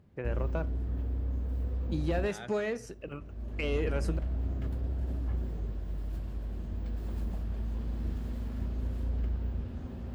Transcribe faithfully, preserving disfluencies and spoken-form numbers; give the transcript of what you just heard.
que derrotar. Y ya después eh, resulta...